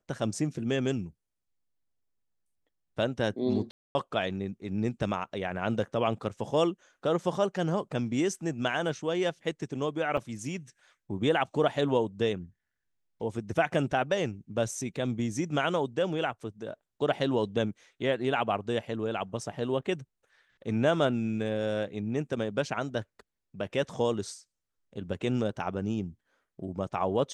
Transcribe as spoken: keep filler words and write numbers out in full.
خمسين في المية منه. فانت مم. متوقع ان ان انت مع يعني عندك طبعا كارفخال كارفخال كان هو كان بيسند معانا شويه في حته ان هو بيعرف يزيد وبيلعب كرة حلوه قدام. هو في الدفاع كان تعبان بس كان بيزيد معانا قدام ويلعب في الد- كرة حلوه قدام، يلعب عرضيه حلوه، يلعب باصه حلوه كده. انما ان ان انت ما يبقاش عندك باكات خالص، الباكين تعبانين وما تعوضش